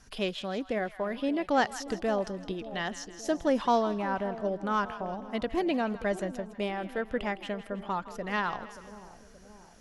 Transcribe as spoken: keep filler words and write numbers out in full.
Occasionally, therefore, he neglects to build a deep nest, simply hollowing out an old knothole, and depending on the presence of man for protection from hawks and owls.